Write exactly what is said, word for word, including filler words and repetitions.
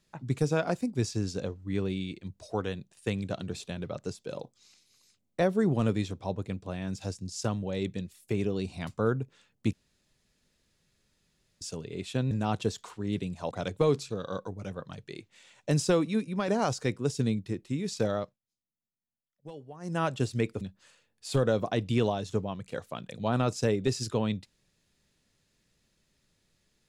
because I, I think this is a really important thing to understand about this bill. Every one of these Republican plans has in some way been fatally hampered because of reconciliation, not just creating Democratic votes or, or, or whatever it might be. And so you you might ask, like listening to, to you, Sarah, well, why not just make them sort of idealized Obamacare funding? Why not say this is going to